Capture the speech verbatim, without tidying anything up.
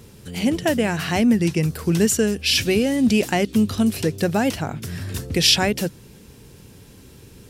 Hinter der heimeligen Kulisse schwelen die alten Konflikte weiter. Gescheiterte